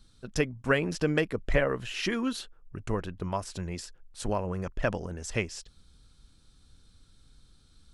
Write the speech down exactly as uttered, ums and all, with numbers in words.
"It'd take brains to make a pair of shoes," retorted Demosthenes, swallowing a pebble in his haste.